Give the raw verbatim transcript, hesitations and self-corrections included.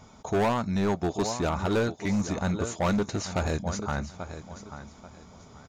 Corps Neo Borussia Halle gingen sie ein befreundetes Verhältnis ein.